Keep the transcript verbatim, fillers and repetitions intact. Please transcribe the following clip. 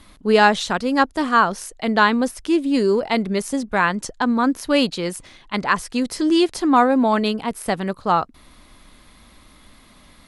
We are shutting up the house, and I must give you and Missus Brandt a month's wages and ask you to leave tomorrow morning at seven o'clock.